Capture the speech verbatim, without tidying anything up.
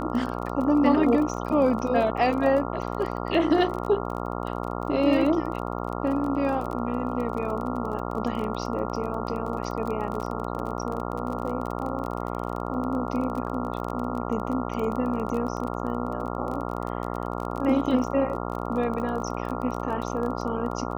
Kadın bana göz koydu. Evet. Diyor ki, senin diyor, benim diyor bir oğlum var. O da hemşire diyor. Diyor başka bir yerde çalışıyor. Sırasında değil falan. Onunla diyor bir konuşmam. Dedim teyze ne diyorsun sen ya falan. Neyse işte böyle birazcık hafif tersledim. Sonra çıktım